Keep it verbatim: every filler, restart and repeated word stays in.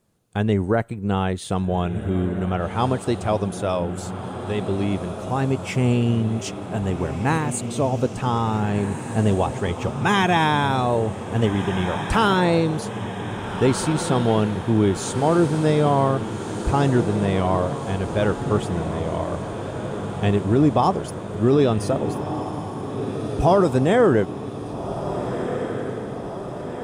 and they recognize someone who, no matter how much they tell themselves they believe in climate change, and they wear masks all the time, and they watch Rachel Maddow, and they read the New York Times, they see someone who is smarter than they are, kinder than they are, and a better person than they are. And it really bothers them. It really unsettles them. Part of the narrative